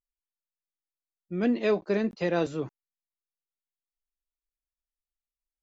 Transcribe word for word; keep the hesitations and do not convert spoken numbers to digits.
Min ew kirin terazo.